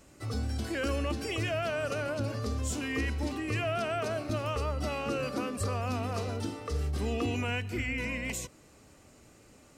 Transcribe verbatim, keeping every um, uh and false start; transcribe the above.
Que uno quiere, si pudieran alcanzar, tú me quisiste.